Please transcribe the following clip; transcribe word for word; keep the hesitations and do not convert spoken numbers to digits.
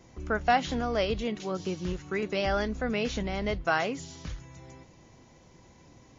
Professional agent will give you free bail information and advice.